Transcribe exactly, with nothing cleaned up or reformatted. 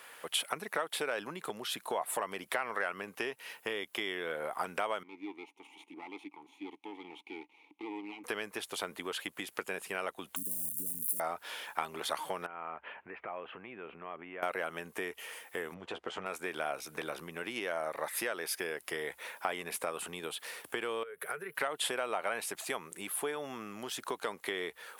Andraé Crouch era el único músico afroamericano realmente eh, que eh, andaba en medio de estos festivales y conciertos en los que predominantemente estos antiguos hippies pertenecían a la cultura blanca anglosajona de Estados Unidos. No había realmente eh, muchas personas de las de las minorías raciales que, que hay en Estados Unidos. Pero Andraé Crouch era la gran excepción y fue un músico que, aunque